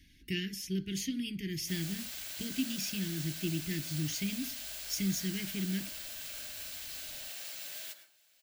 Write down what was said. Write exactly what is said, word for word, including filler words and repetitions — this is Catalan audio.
cas, la persona interessada pot iniciar les activitats docents sense haver firmat